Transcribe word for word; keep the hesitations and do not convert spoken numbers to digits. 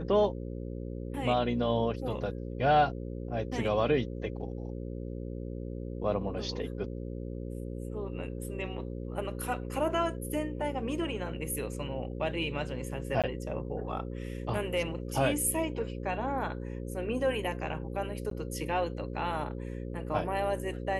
と、はい、周りの人たちがあいつが悪いってこう、はい、悪者していく。そうなんですね。もうあのか体全体が緑なんですよ、その悪い魔女にさせられちゃう方は。はい、なんでもう小さい時から、はい、その緑だから他の人と違うとか、なんかお前は絶対